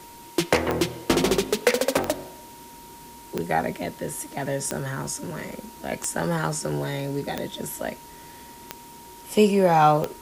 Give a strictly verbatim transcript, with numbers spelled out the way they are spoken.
We gotta get this together somehow, some way. Like, somehow, some way, we gotta just, like, figure out